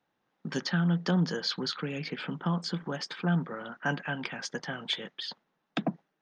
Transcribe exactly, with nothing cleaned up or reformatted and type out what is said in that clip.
The town of Dundas was created from parts of West Flamborough and Ancaster townships.